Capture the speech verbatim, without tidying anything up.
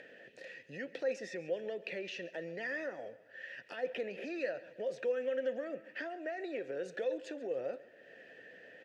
You place us in one location, and now I can hear what's going on in the room. How many of us go to work